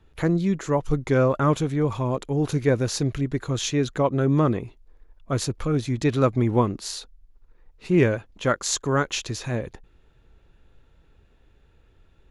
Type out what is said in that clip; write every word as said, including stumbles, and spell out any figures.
Can you drop a girl out of your heart altogether simply because she has got no money? I suppose you did love me once." Here Jack scratched his head.